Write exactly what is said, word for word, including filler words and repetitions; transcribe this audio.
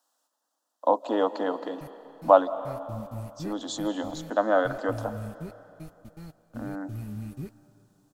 Ok, ok, ok. Vale. Sigo yo, sigo yo. Espérame a ver qué otra. Mm.